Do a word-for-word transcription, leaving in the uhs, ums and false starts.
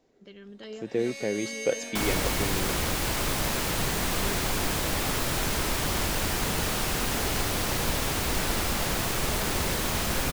Further Paris Birds P M